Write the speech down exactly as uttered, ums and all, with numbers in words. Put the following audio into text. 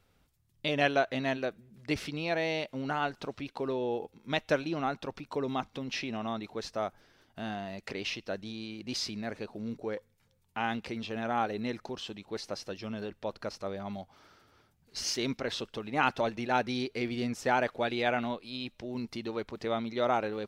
E nel, e nel definire un altro piccolo, metter lì un altro piccolo mattoncino, no, di questa eh, crescita di, di Sinner, che comunque anche in generale nel corso di questa stagione del podcast avevamo sempre sottolineato, al di là di evidenziare quali erano i punti dove poteva migliorare, dove